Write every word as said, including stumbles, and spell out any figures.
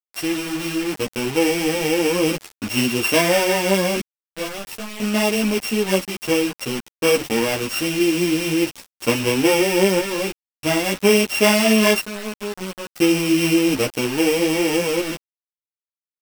See that the Lord Jesus on, not in which he was betrayed, but for our seed from the Lord, that which I also see that the Lord